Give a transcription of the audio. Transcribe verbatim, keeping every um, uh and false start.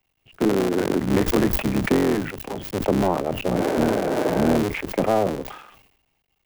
parce que les collectivités, je pense notamment à la G A C, et cetera,